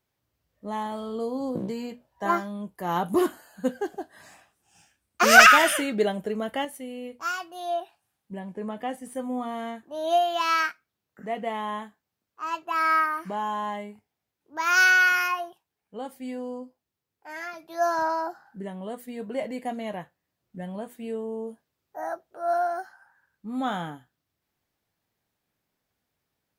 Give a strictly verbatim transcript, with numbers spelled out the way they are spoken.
lalu ditangkap. Terima kasih, bilang terima kasih. Tadi. Bilang terima kasih semua. Iya. Dadah. Dadah. Bye. Bye. Love you. Aduh. Bilang love you, beli di kamera. Bilang love you. Love you. Ma.